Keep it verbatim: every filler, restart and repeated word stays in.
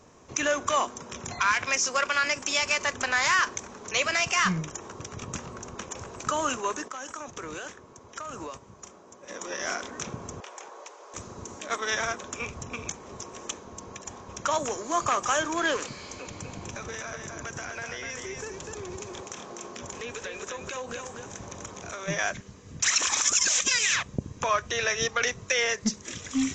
Kilo को आठ में शुगर बनाने को दिया गया था, बनाया नहीं बनाया क्या? क्या हुआ अभी? काय कहाँ पर हो यार? क्या हुआ? अबे यार अबे यार क्या हुआ? हुआ का काय रो रहे हो? अबे यार यार बताना नहीं नहीं बताएंगे तो क्या हो गया? हो गया अबे यार पॉटी लगी बड़ी तेज।